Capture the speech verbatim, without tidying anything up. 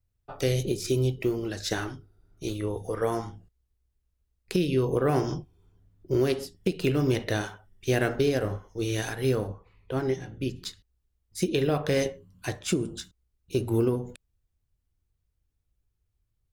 te i cingi tung lacam i yo orom. Ki yo orom, ngwec pi kilomita pyerabiro wiye aryo tone abic ci iloke acuc igulu.